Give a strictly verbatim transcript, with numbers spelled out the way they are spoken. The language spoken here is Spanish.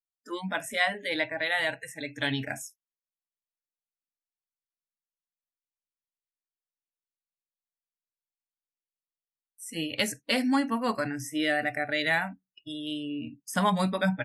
Tuve un parcial de la carrera de Artes Electrónicas. Sí, es, es muy poco conocida la carrera y somos muy pocas